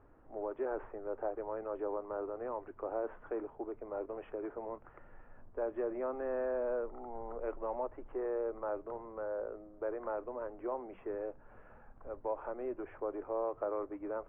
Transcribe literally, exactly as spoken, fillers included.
مواجه هستیم و تحریم‌های ناجوانمردانه آمریکا هست، خیلی خوبه که مردم شریفمون در جریان اقداماتی که مردم برای مردم انجام میشه با همه دشواری‌ها قرار بگیرن.